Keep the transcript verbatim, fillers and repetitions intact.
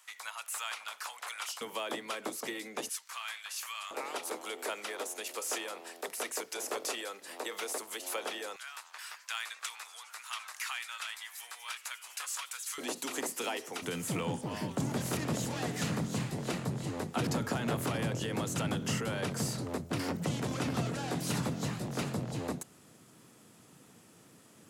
Gegner hat seinen Account gelöscht, nur weil ihm ein Du's gegen dich zu peinlich war. Zum Glück kann mir das nicht passieren, gibt's nichts zu diskutieren, hier wirst du Wicht verlieren. Deine dummen Runden haben keinerlei Niveau, Alter, guter Sound ist für dich, du kriegst drei Punkte in Flow. Alter, keiner feiert jemals deine Tracks.